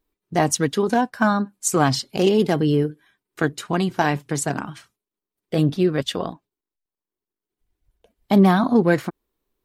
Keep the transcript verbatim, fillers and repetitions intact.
That's ritual.com slash AAW for twenty-five percent off. Thank you, Ritual. And now a word from